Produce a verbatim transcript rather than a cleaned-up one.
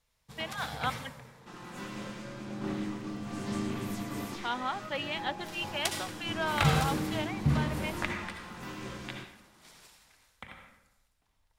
से ना अ, मट हाँ, हाँ, सही है। अच्छा ठीक है, तो फिर अ, हम जो है ना इस बारे में